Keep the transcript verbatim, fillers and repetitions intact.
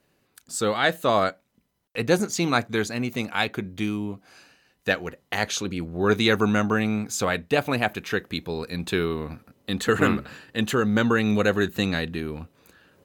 So I thought, it doesn't seem like there's anything I could do that would actually be worthy of remembering. So I definitely have to trick people into into rem- mm. into remembering whatever thing I do.